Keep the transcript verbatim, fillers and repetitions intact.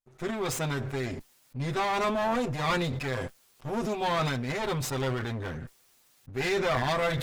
திருவசனத்தை நிதானமாய் தியானிக்க போதுமான நேரம் செலவிடுங்கள். வேத ஆராய்ச்சி